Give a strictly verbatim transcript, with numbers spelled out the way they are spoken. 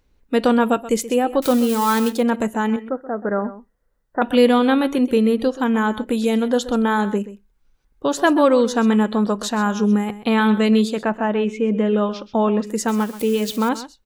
Με το να βαπτιστεί από τον Ιωάννη και να πεθάνει στο σταυρό, θα πληρώναμε την ποινή του θανάτου πηγαίνοντας στον Άδη. Πώς θα μπορούσαμε να τον δοξάζουμε εάν δεν είχε καθαρίσει εντελώς όλες τις αμαρτίες μας?